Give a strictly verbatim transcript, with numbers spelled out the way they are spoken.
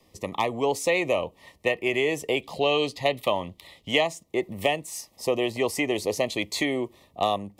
I will say, though, that it is a closed headphone. Yes, it vents, so there's, you'll see there's essentially two um,